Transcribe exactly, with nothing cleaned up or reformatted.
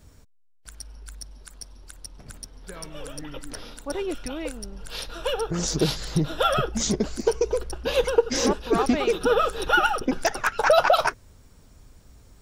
What are you doing? Stop robbing!